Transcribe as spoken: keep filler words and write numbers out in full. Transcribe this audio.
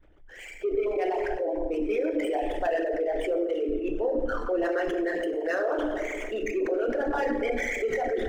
que tenga las competencias para la operación del equipo o la máquina asignada, y que por otra parte esa persona